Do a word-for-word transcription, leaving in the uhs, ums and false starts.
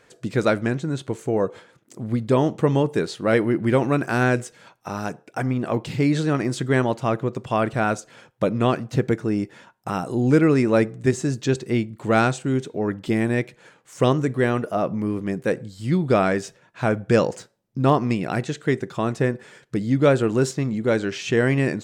because I've mentioned this before. We don't promote this, right? We we don't run ads. Uh, I mean, occasionally on Instagram, I'll talk about the podcast, but not typically. Uh, literally, like this is just a grassroots, organic, from the ground up movement that you guys have built. Not me. I just create the content, but you guys are listening. You guys are sharing it. And